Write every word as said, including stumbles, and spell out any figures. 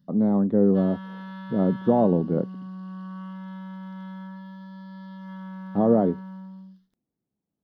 now and go uh, uh, draw a little bit. All righty.